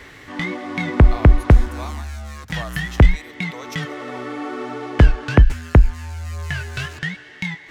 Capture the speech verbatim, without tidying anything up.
двадцать четыре точка